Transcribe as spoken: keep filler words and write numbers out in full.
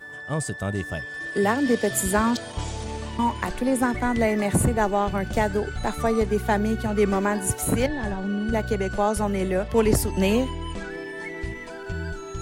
en ce temps des fêtes. L'Arme des petits anges à tous les enfants de la M R C d'avoir un cadeau. Parfois, il y a des familles qui ont des moments difficiles. Alors nous, la Québécoise, on est là pour les soutenir.